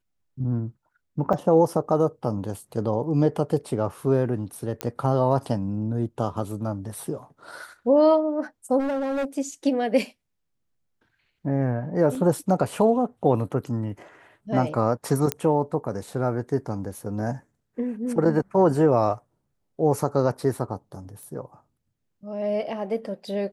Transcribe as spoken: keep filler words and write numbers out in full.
うん。昔は大阪だったんですけど、埋め立て地が増えるにつれて香川県抜いたはずなんですよ。おー、そんな豆知識まで。ええ、いや、それ、なんか小学校の時に、はい。なんか地図帳とかで調べてたんですよね。うんうんそれで当時は大阪が小さかったんですよ。うん。えー、あ、で、途中